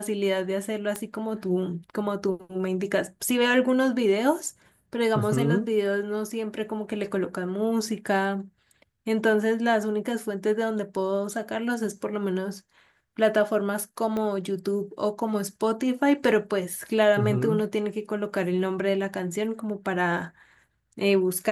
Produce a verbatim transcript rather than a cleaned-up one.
facilidad de hacerlo así como tú, como tú me indicas. Sí veo algunos videos, pero digamos en los Ujú. videos no siempre como que le colocan música. Entonces las únicas fuentes de donde puedo sacarlos es por lo menos plataformas como YouTube o como Spotify, pero pues claramente Ujú. uno tiene que colocar el nombre de la canción como para eh, buscar.